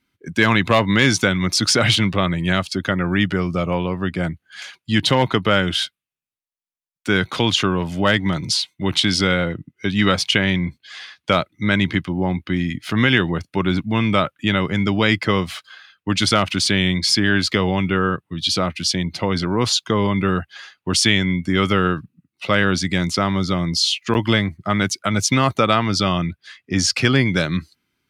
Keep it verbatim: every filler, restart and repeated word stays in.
The only problem is then with succession planning, you have to kind of rebuild that all over again. You talk about the culture of Wegmans, which is a, a U S chain that many people won't be familiar with, but is one that, you know, in the wake of, we're just after seeing Sears go under, we're just after seeing Toys R Us go under, we're seeing the other players against Amazon struggling, and it's and it's not that Amazon is killing them.